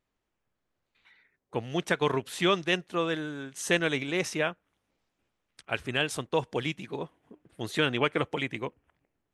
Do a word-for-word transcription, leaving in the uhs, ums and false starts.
con mucha corrupción dentro del seno de la iglesia. Al final son todos políticos, funcionan igual que los políticos.